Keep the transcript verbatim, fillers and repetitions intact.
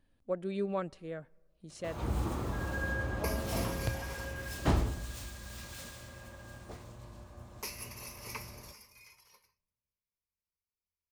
"What do you want here?" he said.